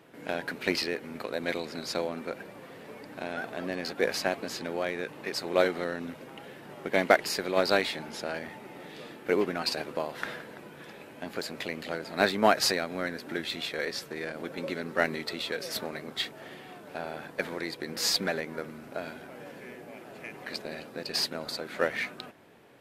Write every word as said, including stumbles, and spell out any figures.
uh, completed it and got their medals and so on, but uh, and then there's a bit of sadness in a way that it's all over and we're going back to civilization. So, but it will be nice to have a bath and put some clean clothes on. As you might see, I'm wearing this blue t-shirt. It's the uh, we've been given brand new t-shirts this morning, which uh, everybody's been smelling them because uh, they they just smell so fresh.